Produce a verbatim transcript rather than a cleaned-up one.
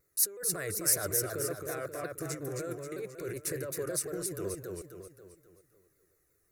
चड म्हायती सादर करप टाळपाक तुजी वळख एक परिच्छेदा परस उणी दवर.